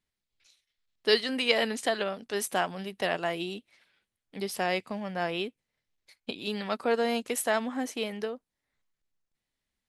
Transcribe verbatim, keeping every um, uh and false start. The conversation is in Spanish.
Entonces yo un día en el salón, pues estábamos literal ahí, yo estaba ahí con Juan David y no me acuerdo bien qué estábamos haciendo